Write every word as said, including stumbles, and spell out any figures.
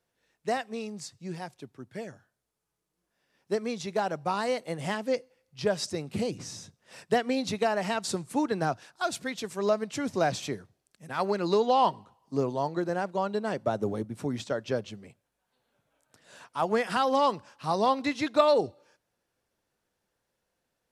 That means you have to prepare. That means you got to buy it and have it just in case. That means you got to have some food in the house. I was preaching for Love and Truth last year, and I went a little long, a little longer than I've gone tonight, by the way, before you start judging me. I went, how long? How long did you go?